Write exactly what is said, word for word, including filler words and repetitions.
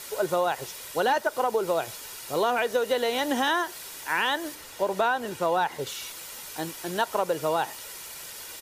الفواحش ولا تقربوا الفواحش. فالله عز وجل ينهى عن قربان الفواحش، أن نقرب الفواحش.